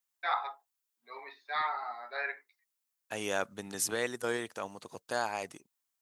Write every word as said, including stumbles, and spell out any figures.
ساعة حتى، اللي هو مش ساعة direct. هي بالنسبة لي direct أو متقطعة عادي.